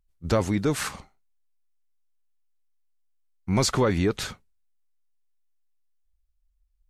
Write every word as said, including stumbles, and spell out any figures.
Давыдов, Москвовед,